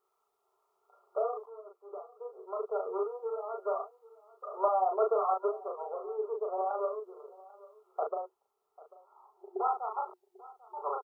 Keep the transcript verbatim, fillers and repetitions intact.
marka weliba hadda ma madal cadaysan oo weliba ku shaqaalaha u jiray hadda